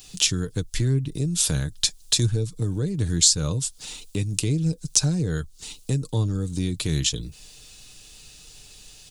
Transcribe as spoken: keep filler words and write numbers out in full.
teacher appeared in fact to have arrayed herself in gala attire in honor of the occasion.